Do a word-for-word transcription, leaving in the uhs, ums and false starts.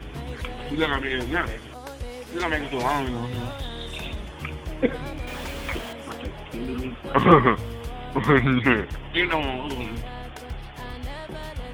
You look at me in now. You're gonna make it so long, you know. You know.